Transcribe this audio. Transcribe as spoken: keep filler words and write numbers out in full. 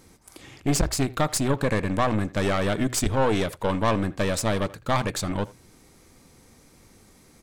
Lisäksi kaksi Jokereiden valmentajaa ja yksi H I F K:n valmentaja saivat kahdeksan ottelua.